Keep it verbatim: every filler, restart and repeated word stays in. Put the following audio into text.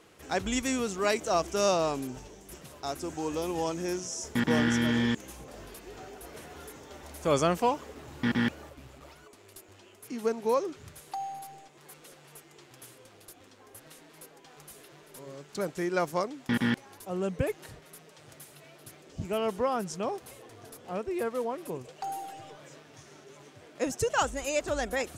I believe it was right after um, Ato Boldon won his bronze medal. two thousand four? He won gold? Uh, twenty eleven? Olympic? He got a bronze, no? I don't think he ever won gold. It was two thousand eight Olympics.